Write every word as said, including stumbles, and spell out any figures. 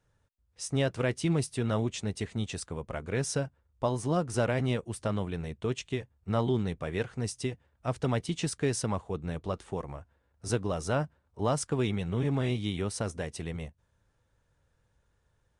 С неотвратимостью научно-технического прогресса ползла к заранее установленной точке на лунной поверхности автоматическая самоходная платформа, за глаза ласково именуемая ее создателями